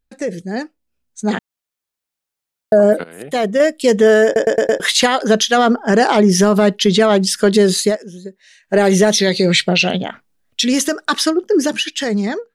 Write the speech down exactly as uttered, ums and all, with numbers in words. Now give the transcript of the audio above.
znaczy okay. Wtedy, kiedy chcia, zaczynałam realizować, czy działać w zgodzie z, z realizacją jakiegoś marzenia. Czyli jestem absolutnym zaprzeczeniem